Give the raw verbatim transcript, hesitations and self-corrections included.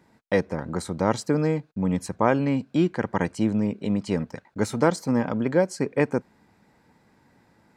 Это государственные, муниципальные и корпоративные эмитенты. Государственные облигации – это